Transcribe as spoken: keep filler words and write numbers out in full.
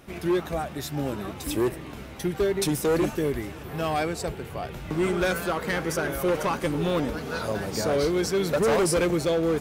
Three o'clock this morning. Three? Two thirty? Two thirty? Two thirty. No, I was up at five. We left our campus at four o'clock in the morning. Oh my gosh. So it was it was brutal, but it was all worth it.